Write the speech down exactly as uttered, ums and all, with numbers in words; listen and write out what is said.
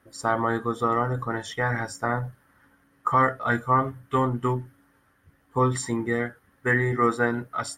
سرمایه‌گذاران کنشگر هستند: کارل ایکن، دون لوپ، پول سینگر، بری روزن استن.